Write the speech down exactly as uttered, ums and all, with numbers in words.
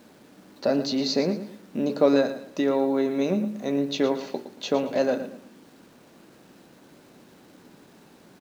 Tan Che Sang Nicolette Teo Wei Min and Choe Fook Cheong Alan